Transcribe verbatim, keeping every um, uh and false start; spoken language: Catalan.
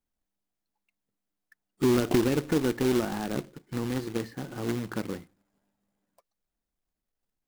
La coberta de teula àrab només vessa a un carrer.